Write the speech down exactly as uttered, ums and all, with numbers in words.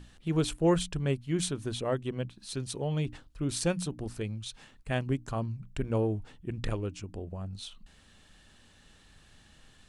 He was forced to make use of this argument, since only through sensible things can we come to know intelligible ones.